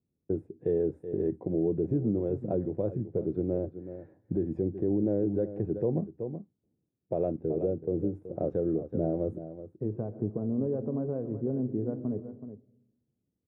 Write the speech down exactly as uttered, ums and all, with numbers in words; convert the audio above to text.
Es, es eh, como vos decís, no es algo fácil, pero es una decisión que una vez ya que se toma, para adelante, ¿verdad? Entonces, hacerlo, nada más. Exacto, y cuando uno ya toma esa decisión, empieza a conectar.